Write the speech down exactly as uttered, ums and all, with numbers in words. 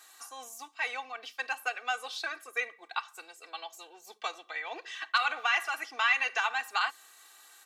so super jung und ich finde das dann immer so schön zu sehen. Gut, achtzehn ist immer noch so super, super jung, aber du weißt, was ich meine. Damals war es